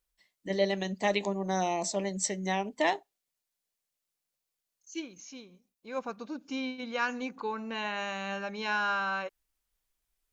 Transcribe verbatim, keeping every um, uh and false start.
delle elementari con una sola insegnante? Sì, sì, io ho fatto tutti gli anni con eh, la mia